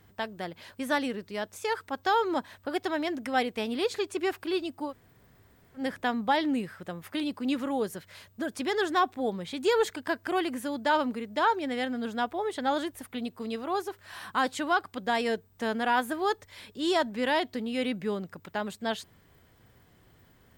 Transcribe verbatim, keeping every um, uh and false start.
и так далее. Изолирует ее от всех, потом в какой-то момент говорит: я не лечу ли тебе в клинику там больных, там, в клинику неврозов, ну, тебе нужна помощь. И девушка, как кролик за удавом, говорит: да, мне, наверное, нужна помощь. Она ложится в клинику неврозов, а чувак подает на развод и отбирает у нее ребенка, потому что наш